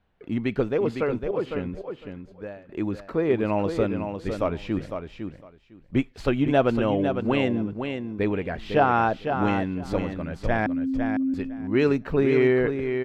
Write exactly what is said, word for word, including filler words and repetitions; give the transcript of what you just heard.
because there were certain portions that it was clear, then all of a sudden they started shooting. Started shooting. Be, so you never know when when they would have got shot, when someone's going to attack. Is it really clear?